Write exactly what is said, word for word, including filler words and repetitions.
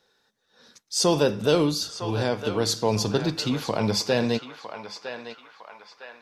so that those who have the responsibility for understanding